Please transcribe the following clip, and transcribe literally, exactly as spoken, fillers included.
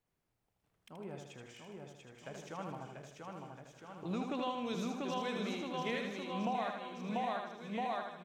Oh yes, church. Oh yes, church. That's John Mark. That's John Mark. That's John Mark. Luke alone was, Luke alone was with me. Give Mark, Mark, Mark.